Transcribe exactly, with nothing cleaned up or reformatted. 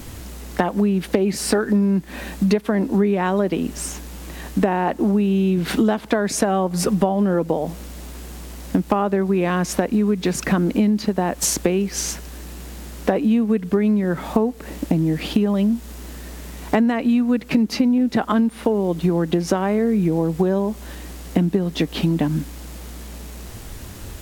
that we face certain different realities, that we've left ourselves vulnerable. And Father, we ask that you would just come into that space, that you would bring your hope and your healing, and that you would continue to unfold your desire, your will, and build your kingdom.